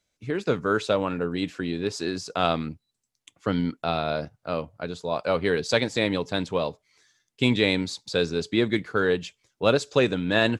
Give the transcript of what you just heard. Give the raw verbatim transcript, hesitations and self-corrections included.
here's the verse I wanted to read for you. This is um, from, uh, oh, I just lost. Oh, here it is. Second Samuel ten twelve. King James says this, be of good courage. Let us play the men